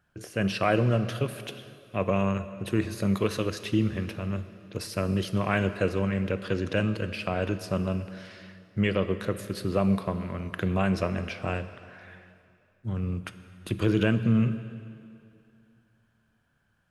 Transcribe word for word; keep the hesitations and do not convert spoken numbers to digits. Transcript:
letzte Entscheidung dann trifft, aber natürlich ist da ein größeres Team hinter, ne? Dass da nicht nur eine Person, eben der Präsident, entscheidet, sondern mehrere Köpfe zusammenkommen und gemeinsam entscheiden. Und die Präsidenten